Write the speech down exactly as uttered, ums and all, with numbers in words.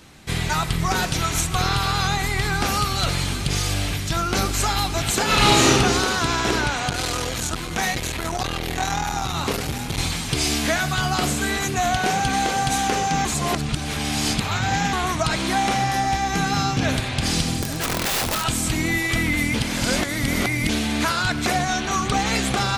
A fragile smile dilutes all the times. It makes me wonder, am I lost in this? Wherever I am, I see I can erase my